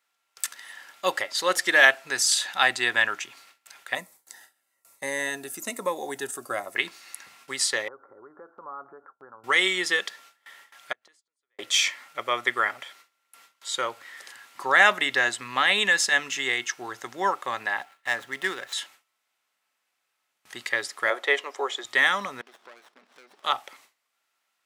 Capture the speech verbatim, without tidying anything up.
Okay, so let's get at this idea of energy, okay? And if you think about what we did for gravity, we say, okay, we've got some object, we're going to raise it a distance of h above the ground. So gravity does minus mgh worth of work on that as we do this, because the gravitational force is down and the displacement is up.